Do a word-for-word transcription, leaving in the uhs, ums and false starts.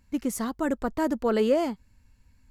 இன்னிக்கு சாப்பாடு பத்தாது போலயே.